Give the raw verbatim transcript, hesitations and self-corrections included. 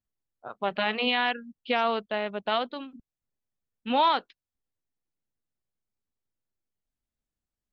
अ, पता नहीं यार, क्या होता है बताओ तुम। मौत।